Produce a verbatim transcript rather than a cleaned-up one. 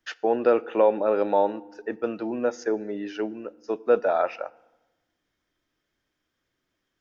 Spunda il clom al remond e banduna siu mischun sut la dascha.